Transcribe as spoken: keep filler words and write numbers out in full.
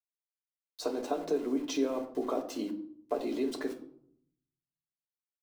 Seine Tante Luigia Bugatti war die Lebensgefährtin